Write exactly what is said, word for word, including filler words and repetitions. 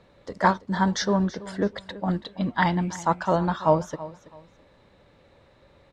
Gartenhandschuhen gepflückt und in einem Sackerl nach Hause.